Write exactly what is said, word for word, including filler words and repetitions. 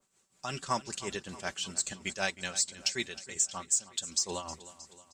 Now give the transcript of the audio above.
Uncomplicated infections can be diagnosed and treated based on symptoms alone.